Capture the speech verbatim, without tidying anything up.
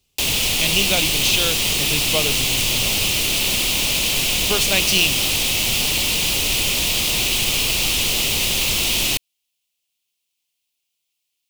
and he's not even sure if his brothers are going to come home. Verse nineteen.